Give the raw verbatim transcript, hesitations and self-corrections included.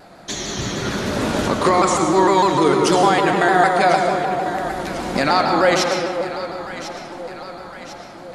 across the world who have joined America in Operation